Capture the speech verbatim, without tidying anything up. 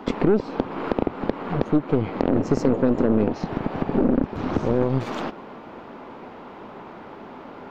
Cruz. Así que así se encuentra, amigos. Oh.